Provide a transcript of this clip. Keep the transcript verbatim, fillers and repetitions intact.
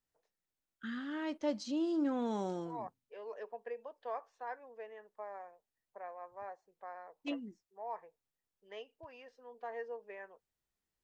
Ai, tadinho. Ó, eu, eu comprei Botox, sabe? Um veneno pra, pra lavar, assim, pra, pra ver Sim. se morre. Nem com isso não tá resolvendo.